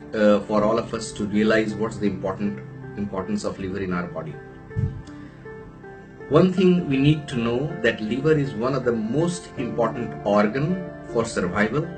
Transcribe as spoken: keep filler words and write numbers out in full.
uh, for all of us to realize what's the important importance of liver in our body. One thing we need to know that liver is one of the most important organ for survival